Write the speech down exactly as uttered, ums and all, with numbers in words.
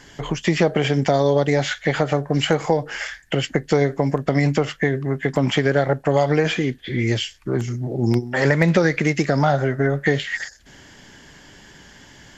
Justicia ha presentado varias quejas al Consejo respecto de comportamientos que, que considera reprobables y, y es, es un elemento de crítica más. Yo creo que